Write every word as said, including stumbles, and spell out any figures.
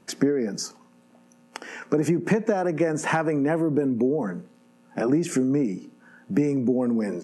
experience. But if you pit that against having never been born, at least for me, being born wins.